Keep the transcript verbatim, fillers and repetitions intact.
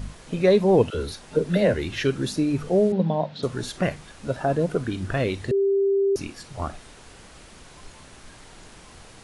He gave orders that Mary should receive all the marks of respect that had ever been paid to the deceased wife.